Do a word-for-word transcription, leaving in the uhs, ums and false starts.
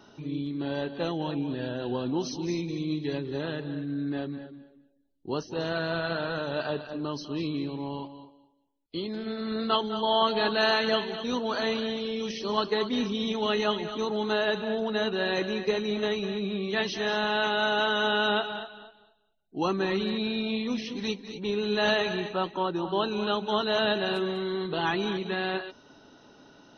ما تولى ونصله جهنم وساءت مصيرا إن الله لا يغفر أن يشرك به ويغفر ما دون ذلك لمن يشاء ومن يشرك بالله فقد ضل ضلالا بعيدا